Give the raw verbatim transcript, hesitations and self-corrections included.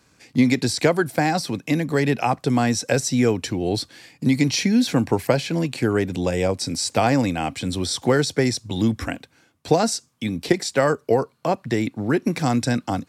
You can get discovered fast with integrated optimized S E O tools, and you can choose from professionally curated layouts and styling options with Squarespace Blueprint. Plus, you can kickstart or update written content on